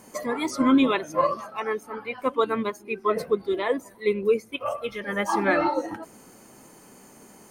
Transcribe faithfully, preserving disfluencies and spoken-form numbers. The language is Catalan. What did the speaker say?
Les històries són universals, en el sentit que poden bastir ponts culturals, lingüístics i generacionals.